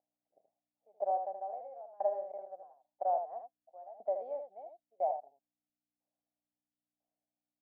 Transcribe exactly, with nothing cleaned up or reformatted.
Si entre la Candelera i la Mare de Déu de Mar trona, quaranta dies més d'hivern.